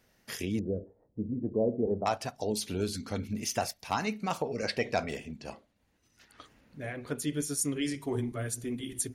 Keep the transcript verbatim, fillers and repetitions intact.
Krise, die diese Goldderivate auslösen könnten. Ist das Panikmache oder steckt da mehr hinter? Naja, im Prinzip ist es ein Risikohinweis, den die E Z